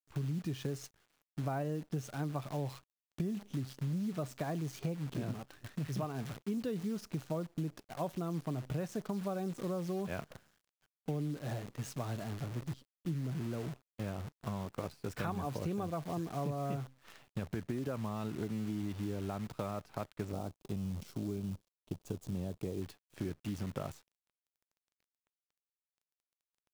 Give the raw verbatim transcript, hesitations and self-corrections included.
Politisches, weil das einfach auch bildlich nie was Geiles hergegeben ja. hat. Es waren einfach Interviews gefolgt mit Aufnahmen von einer Pressekonferenz oder so. Ja. Und äh, das war halt einfach wirklich immer low. Ja, oh Gott, das kann kam aufs vorstellen. Thema drauf an, aber ja, bebilder mal irgendwie hier, Landrat hat gesagt, in Schulen gibt es jetzt mehr Geld für dies und das.